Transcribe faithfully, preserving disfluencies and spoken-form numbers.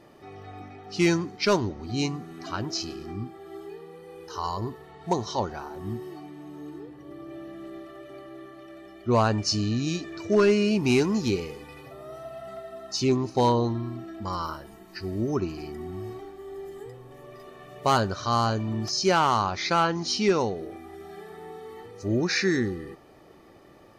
听正五音弹琴，唐·孟浩然。阮籍推明饮，清风满竹林。半酣下山秀，浮世